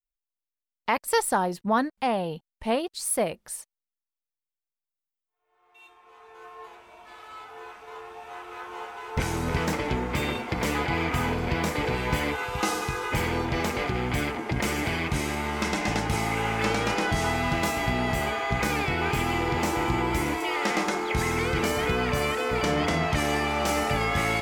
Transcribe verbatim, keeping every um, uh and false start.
Exercise one A, page six.